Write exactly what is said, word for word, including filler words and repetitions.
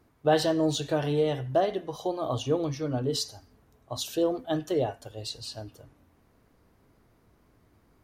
Wij zijn onze carrière beide begonnen als jonge journalisten, als film- en theaterrecensenten.